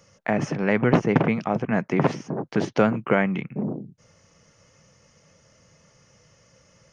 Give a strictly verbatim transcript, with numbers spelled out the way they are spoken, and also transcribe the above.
as labor-saving alternatives to stone grinding.